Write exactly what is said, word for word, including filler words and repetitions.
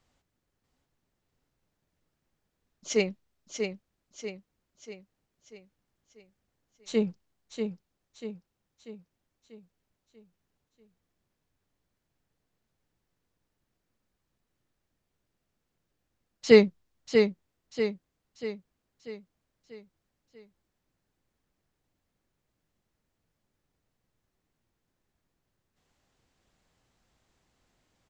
Sim, sim, sim, sim, sim, sim, sim, sim, sim, sim, sim, sim, sim. Sim, sim, sim, sim, sim, sim, sim.